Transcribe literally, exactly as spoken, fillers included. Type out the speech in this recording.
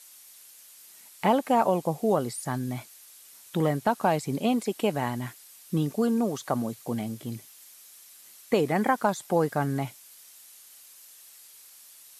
Älkää olko huolissanne. Tulen takaisin ensi keväänä, niin kuin Nuuskamuikkunenkin. Teidän rakas poikanne